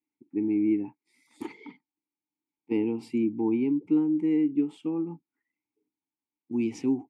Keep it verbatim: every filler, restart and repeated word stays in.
de mi vida. Pero si voy en plan de yo solo, hubiese buscado